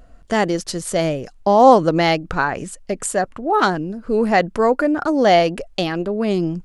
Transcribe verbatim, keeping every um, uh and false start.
That is to say, all the magpies except one who had broken a leg and a wing.